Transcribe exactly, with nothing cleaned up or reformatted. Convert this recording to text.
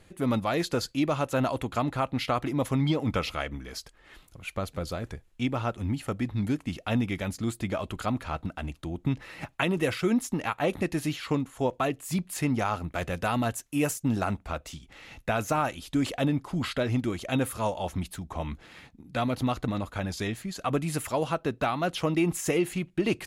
wenn man weiß, dass Eberhard seine Autogrammkartenstapel immer von mir unterschreiben lässt. Aber Spaß beiseite. Eberhard und mich verbinden wirklich einige ganz lustige Autogrammkarten-Anekdoten. Eine der schönsten ereignete sich schon vor bald siebzehn Jahren bei der damals ersten Landpartie. Da sah ich durch einen Kuhstall hindurch eine Frau auf mich zukommen. Damals machte man noch keine Selfies, aber diese Frau hatte damals schon den Selfie-Blick.